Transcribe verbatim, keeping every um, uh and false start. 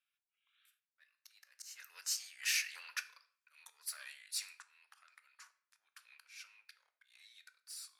本地的切罗基语使用者能够在语境中判断出不同的声调别义的词